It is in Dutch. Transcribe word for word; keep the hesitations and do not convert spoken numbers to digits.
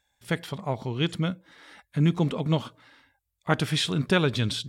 effect van algoritme. En nu komt ook nog artificial intelligence